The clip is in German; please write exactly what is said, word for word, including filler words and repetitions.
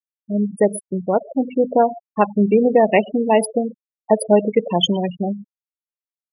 eingesetzten Bordcomputer hatten weniger Rechenleistung als heutige Taschenrechner.